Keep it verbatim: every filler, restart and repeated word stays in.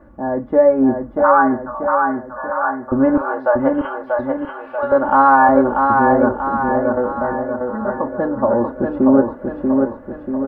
Uh, J, uh, J, J, J, many years ahead, then I, I, I, her pinholes, but she would, but she would, but she would.